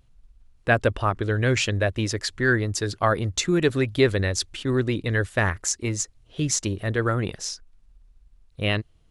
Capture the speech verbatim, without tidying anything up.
That the popular notion that these experiences are intuitively given as purely inner facts is hasty and erroneous. And,